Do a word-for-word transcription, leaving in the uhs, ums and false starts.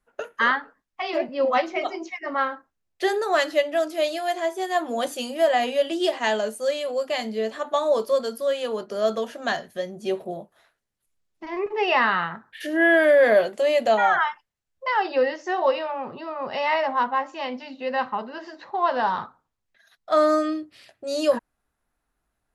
啊？它有有完全正确的吗？真的完全正确，因为它现在模型越来越厉害了，所以我感觉他帮我做的作业，我得的都是满分，几乎真的呀？是对的。那有的时候我用用 A I 的话，发现就觉得好多都是错的。嗯，你有